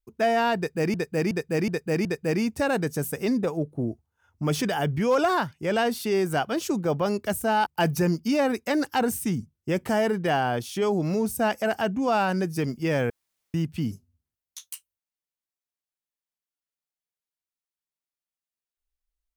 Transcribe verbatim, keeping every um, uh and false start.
ɗaya da ɗari da ɗari da ɗari da ɗari da ɗari tara da casa'in da uku, Moshood Abiola ya lashe zaben shugaban ƙasa a jam'iyyar N R C ya kayar da Shehu Musa Yar'adua na jam'iyyar P P.